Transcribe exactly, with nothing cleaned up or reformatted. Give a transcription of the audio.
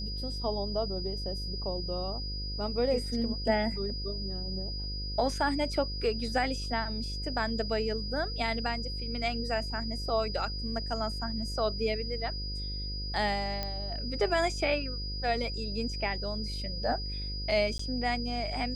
Bütün salonda böyle bir sessizlik oldu. Ben böyle Kesinlikle. duydum yani. O sahne çok güzel işlenmişti. Ben de bayıldım. Yani bence filmin en güzel sahnesi oydu. Aklımda kalan sahnesi o diyebilirim. Ee, bir de bana şey böyle ilginç geldi, onu düşündüm. Ee, şimdi hani hem